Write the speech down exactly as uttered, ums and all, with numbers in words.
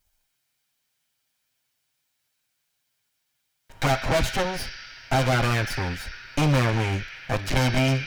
Got questions? I got answers. Email me at j b